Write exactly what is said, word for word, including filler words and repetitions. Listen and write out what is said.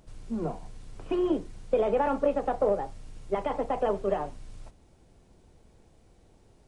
No. Sí, se las llevaron presas a todas. La casa está clausurada.